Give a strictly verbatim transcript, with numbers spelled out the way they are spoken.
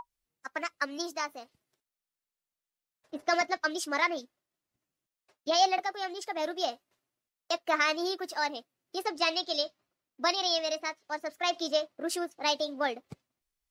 अपना अमनीश दास है। इसका मतलब अमनीश मरा नहीं, या ये लड़का कोई अमनीश का बहरूपी है, एक कहानी ही कुछ और है। ये सब जानने के लिए बने रहिए मेरे साथ और सब्सक्राइब कीजिए ऋषुज राइटिंग वर्ल्ड।